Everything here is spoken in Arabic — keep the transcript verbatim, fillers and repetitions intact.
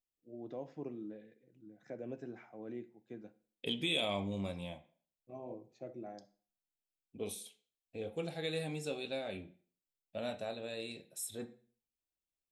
وتوفر ال- الخدمات اللي حواليك وكده. البيئة عموما يعني. اه، بشكل عام. بص، هي كل حاجة ليها ميزة وليها عيوب، فأنا تعالى بقى إيه أسرد